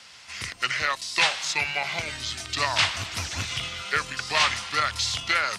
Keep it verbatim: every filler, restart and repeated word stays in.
and have thoughts on my homies who died. Everybody backstab.